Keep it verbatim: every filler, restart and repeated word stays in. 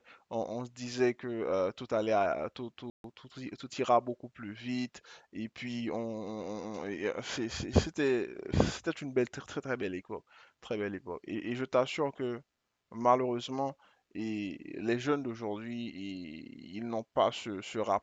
On, on se disait que euh, tout allait, à- tout, tout, tout, i- tout ira beaucoup plus vite. Et puis, on, on- on- et, euh, c'est- c'est- c'était, c'était une belle, très, très, très belle époque. Très belle époque. Et, et je t'assure que malheureusement, et les jeunes d'aujourd'hui, ils, ils n'ont pas ce, ce rapport